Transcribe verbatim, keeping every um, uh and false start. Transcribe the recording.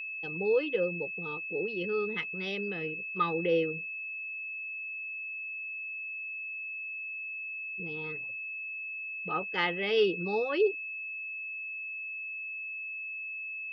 muối, đường, bột ngọt, củ vị hương, hạt nêm, rồi màu đều nè, bột cà ri, muối,